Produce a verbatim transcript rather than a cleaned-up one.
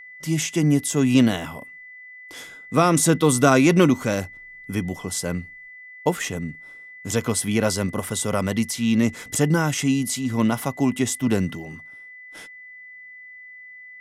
ještě něco jiného. Vám se to zdá jednoduché, vybuchl jsem. Ovšem, řekl s výrazem profesora medicíny, přednášejícího na fakultě studentům.